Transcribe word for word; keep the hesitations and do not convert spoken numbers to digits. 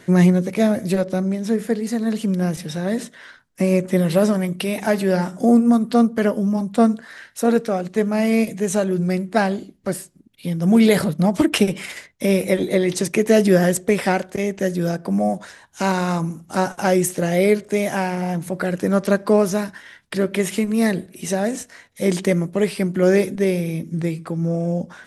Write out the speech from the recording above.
Imagínate que yo también soy feliz en el gimnasio, ¿sabes? Eh, tienes razón en que ayuda un montón, pero un montón, sobre todo al tema de, de salud mental, pues yendo muy lejos, ¿no? Porque eh, el, el hecho es que te ayuda a despejarte, te ayuda como a, a, a distraerte, a enfocarte en otra cosa. Creo que es genial. Y, ¿sabes? El tema, por ejemplo, de, de, de cómo